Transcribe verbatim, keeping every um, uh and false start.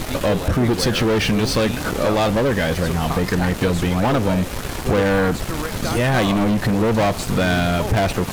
a prove-it situation, just like a lot of other guys right now, Baker Mayfield being one of them, where, yeah, you know, you can live off the past